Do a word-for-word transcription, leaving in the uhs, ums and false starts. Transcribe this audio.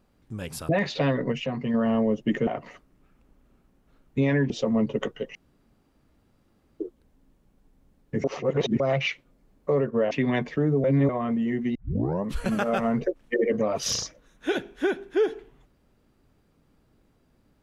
Makes sense. Next time it was jumping around was because the energy someone took a picture. If it was a flash photograph, she went through the window on the U V and got onto the bus.